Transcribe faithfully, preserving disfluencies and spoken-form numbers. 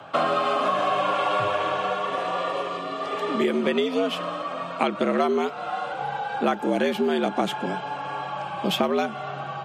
Bienvenidos al programa La Cuaresma y la Pascua. Os habla